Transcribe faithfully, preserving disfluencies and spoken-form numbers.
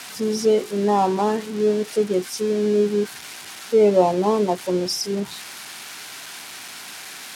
Abagize Inama y Ubutegetsi n ibirebana na Komisiyo